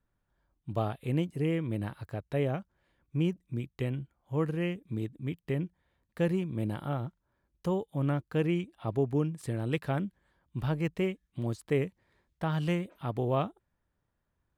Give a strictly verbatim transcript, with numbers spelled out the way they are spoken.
ᱵᱟ ᱮᱱᱮᱡ ᱨᱮ ᱢᱮᱱᱟᱜ ᱟᱠᱟᱫ ᱛᱟᱭᱟ ᱢᱤᱫ ᱢᱤᱫᱴᱮᱱ ᱦᱚᱲᱨᱮ ᱢᱤᱫ ᱢᱤᱫᱴᱮᱱ ᱠᱟᱹᱨᱤ ᱢᱮᱱᱟᱜᱼᱟ ᱛᱚ ᱚᱱᱟ ᱠᱟᱹᱨᱤ ᱟᱵᱚᱵᱚᱱ ᱥᱮᱬᱟ ᱞᱮᱠᱷᱟᱱ ᱵᱷᱟᱜᱮᱛᱮ ᱢᱚᱸᱡᱽᱛᱮ ᱛᱟᱦᱞᱮ ᱟᱵᱚᱣᱟᱜ